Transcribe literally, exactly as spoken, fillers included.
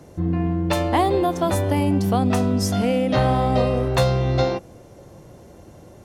En dat was het eind van ons heelal.